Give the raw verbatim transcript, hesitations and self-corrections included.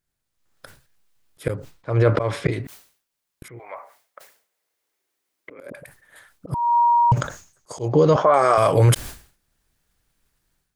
叫他们叫 Buffett 猪嘛。对，火锅的话，我们